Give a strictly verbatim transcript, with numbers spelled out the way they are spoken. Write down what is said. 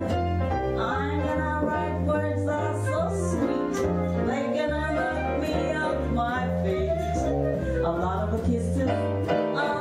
I'm gonna write words that are so sweet, they're gonna knock me off my feet. A lot of kisses.